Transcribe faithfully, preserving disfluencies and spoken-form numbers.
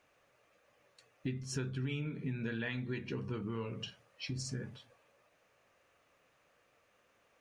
"It's a dream in the language of the world," she said.